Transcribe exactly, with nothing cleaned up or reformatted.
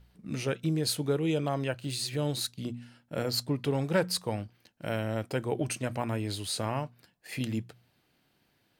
że imię sugeruje nam jakieś związki z kulturą grecką tego ucznia Pana Jezusa, Filip.